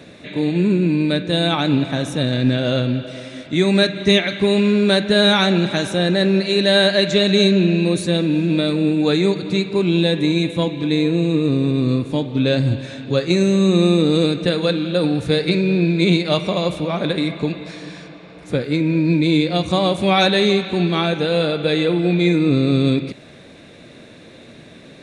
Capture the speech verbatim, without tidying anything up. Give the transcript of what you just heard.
متاعا حسنا يمتعكم متاعا حسنا إلى أجل مسمى ويؤتي كل ذي فضل فضله وإن تولوا فإني أخاف عليكم فإني أخاف عليكم عذاب يوم